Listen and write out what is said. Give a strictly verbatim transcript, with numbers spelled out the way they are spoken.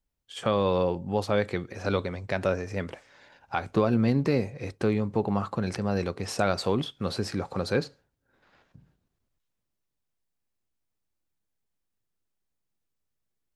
Yo, vos sabés que es algo que me encanta desde siempre. Actualmente estoy un poco más con el tema de lo que es Saga Souls. No sé si los conoces.